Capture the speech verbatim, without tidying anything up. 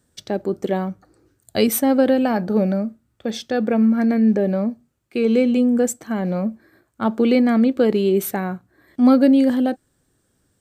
अष्टापुत्रा ऐसावर लाधोन त्वष्ट ब्रह्मानंदन केले लिंगस्थान आपुले नामी परियेसा. मग निघाला